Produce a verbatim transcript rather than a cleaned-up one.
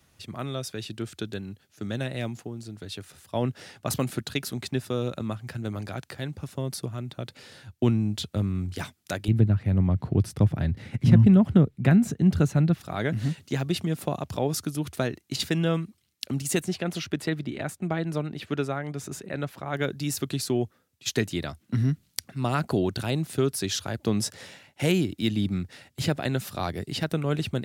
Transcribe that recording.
welchem Anlass, welche Düfte denn für Männer eher empfohlen sind, welche für Frauen, was man für Tricks und Kniffe äh, machen kann, wenn man gerade kein Parfum zur Hand hat. Und ähm, ja, da gehen wir nachher nochmal kurz drauf ein. Ich mhm. habe hier noch eine ganz interessante Frage, mhm. die habe ich mir vorab rausgesucht, weil ich finde, die ist jetzt nicht ganz so speziell wie die ersten beiden, sondern ich würde sagen, das ist eher eine Frage, die ist wirklich so, die stellt jeder. Mhm. Marco dreiundvierzig schreibt uns: Hey, ihr Lieben, ich habe eine Frage. Ich hatte neulich mein